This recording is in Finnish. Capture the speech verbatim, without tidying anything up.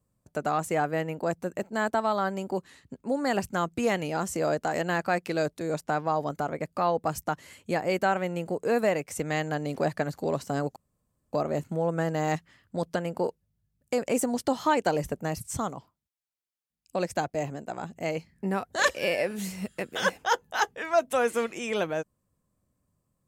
tätä asiaa vielä, niin kuin, että, että nämä tavallaan, niin kuin, mun mielestä nämä on pieniä asioita ja nämä kaikki löytyy jostain vauvan tarvikekaupasta ja ei tarvitse niin kuin överiksi mennä, niin kuin ehkä nyt kuulostaa joku korvi, että mulla menee, mutta niin kuin, ei, ei se musta ole haitallista, että näistä sano. Oliko tämä pehmentävä? Ei. No, hyvä toi sun ilme.